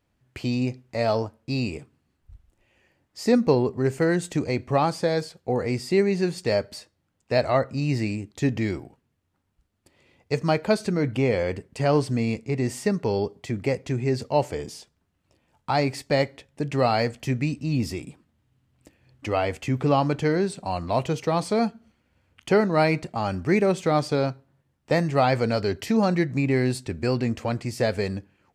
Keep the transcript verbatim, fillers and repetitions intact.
P L E. Simple refers to a process or a series of steps that are easy to do. If my customer Gerd tells me it is simple to get to his office, I expect the drive to be easy. Drive two kilometers on Lottestrasse, turn right on Bredostrasse, then drive another two hundred meters to Building twenty-seven,